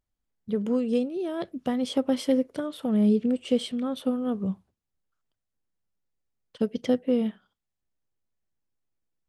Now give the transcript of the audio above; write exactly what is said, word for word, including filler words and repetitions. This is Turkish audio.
Ya bu yeni ya. Ben işe başladıktan sonra ya yirmi üç yaşımdan sonra bu. Tabii tabii.